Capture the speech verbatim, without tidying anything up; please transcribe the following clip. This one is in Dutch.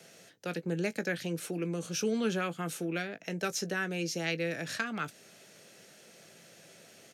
Dat ik me lekkerder ging voelen, me gezonder zou gaan voelen. En dat ze daarmee zeiden, uh, ga maar.